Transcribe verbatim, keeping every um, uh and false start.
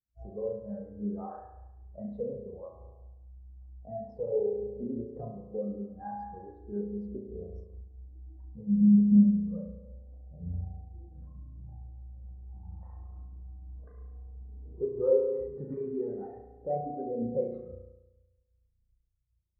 to go in there in New York and change the world. And so we just come before you and ask for your Spirit to speak to us. In Jesus' name we pray. Amen. It's great to be here, and I thank you for the invitation.